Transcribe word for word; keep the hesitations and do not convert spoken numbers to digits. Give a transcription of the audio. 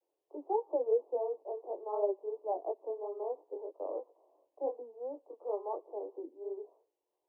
Defense solutions and technologies like autonomous vehicles can be used to promote transit use.